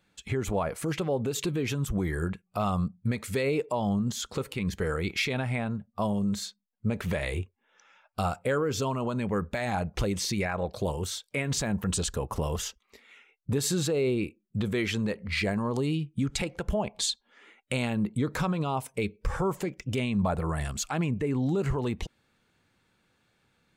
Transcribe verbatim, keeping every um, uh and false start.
Here's why. First of all, this division's weird. Um, McVay owns Cliff Kingsbury. Shanahan owns McVay. Uh, Arizona, when they were bad, played Seattle close and San Francisco close. This is a division that generally you take the points. And you're coming off a perfect game by the Rams. I mean, they literally played